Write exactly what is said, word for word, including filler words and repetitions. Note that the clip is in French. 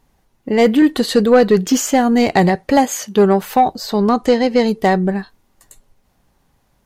L'adulte se doit de discerner à la place de l'enfant son intérêt véritable.